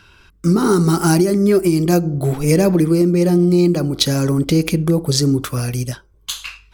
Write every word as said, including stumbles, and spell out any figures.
Maama alya nnyo endaggu era buli lwe mbeera ngenda mu kyalo nteekeddwa okuzimutwalira.